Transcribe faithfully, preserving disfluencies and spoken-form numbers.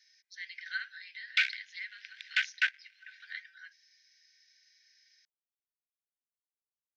Seine Grabrede hat er selber verfasst. Sie wurde von einem Rabbiner